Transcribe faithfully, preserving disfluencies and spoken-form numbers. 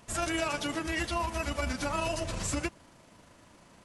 सरिया जुगनी जोगन बन जाओ।